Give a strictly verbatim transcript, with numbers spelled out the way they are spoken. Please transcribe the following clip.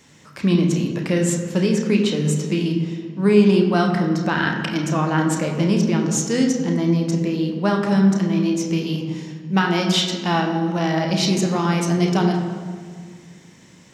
community, because for these creatures to be really welcomed back into our landscape, they need to be understood, and they need to be welcomed, and they need to be managed um, where issues arise, and they've done it